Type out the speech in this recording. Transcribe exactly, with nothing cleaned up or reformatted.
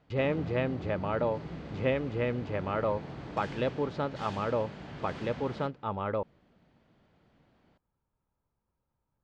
झेम झेम झेमाडो, झेम झेम झेमाडो, फाटल्या पोरसांत आंबाडो, फाटल्या पोरसांत आंबाडो.